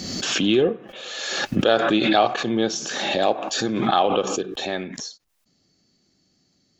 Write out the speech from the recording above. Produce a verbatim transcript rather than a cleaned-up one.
fear, but the alchemist helped him out of the tent.